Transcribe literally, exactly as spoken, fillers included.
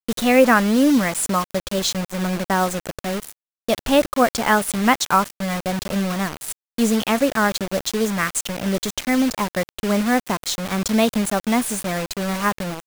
He carried on numerous small flirtations among the belles of the place, yet paid court to Elsie much oftener than to anyone else, using every art of which he was master in the determined effort to win her affection and to make himself necessary to her happiness.